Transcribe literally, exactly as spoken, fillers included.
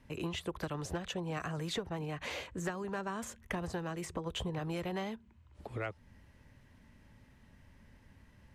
inštruktorom značenia a lyžovania. Zaujíma vás, kam sme mali spoločne namierené? Kura.